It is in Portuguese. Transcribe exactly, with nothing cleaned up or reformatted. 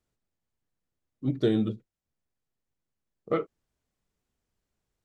Entendo.